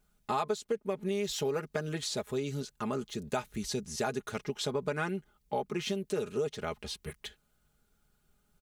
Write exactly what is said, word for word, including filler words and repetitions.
آبس پٮ۪ٹھ مبنی سولر پینلٕچ صفٲیی ہنٛز عمل چھِ دہَ فی صد زیادٕ خرچُک سبب بنان آپریشن تہٕ رٲچھ راوٹھس پٮ۪ٹھ۔